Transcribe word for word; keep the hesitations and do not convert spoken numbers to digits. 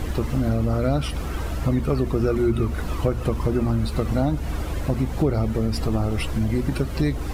tartottan elvárást, amit azok az elődök hagytak, hagyományoztak ránk, akik korábban ezt a várost megépítették,